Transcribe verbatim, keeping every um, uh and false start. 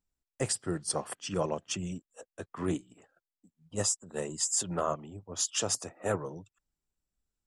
Experts of geology agree. Yesterday's tsunami was just a herald